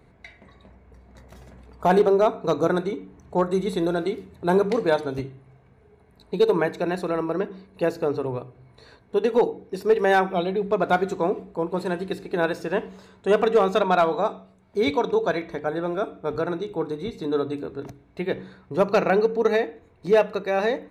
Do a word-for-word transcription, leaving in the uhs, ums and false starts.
कालीबंगा, घग्गर नदी, कोटदीजी, सिंधु नदी, रंगपुर, ब्यास नदी। ठीक है, तो मैच करना है सोलह नंबर में, क्या इसका आंसर होगा। तो देखो इसमें मैं आप ऑलरेडी ऊपर बता भी चुका हूँ कौन कौन सी नदी किसके किनारे स्थित है। तो यहाँ पर जो आंसर हमारा होगा एक और दो करेक्ट है, कालीबंगा, घग्गर नदी, कोटदीजी, सिंधु नदी का। ठीक है, जो आपका रंगपुर है ये आपका क्या है,